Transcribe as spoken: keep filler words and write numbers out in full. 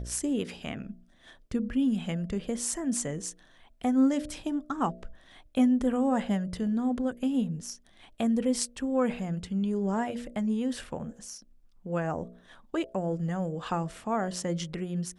save him, to bring him to his senses, and lift him up, and draw him to nobler aims, and restore him to new life and usefulness. Well, we all know how far such dreams